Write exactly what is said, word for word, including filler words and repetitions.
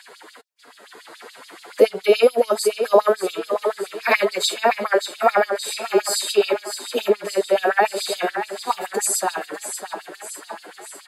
The day was dawning, and the shepherds marched his sheep in the direction of the sun.